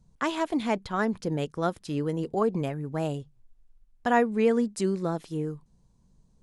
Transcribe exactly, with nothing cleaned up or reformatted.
I haven't had time to make love to you in the ordinary way, but I really do love you.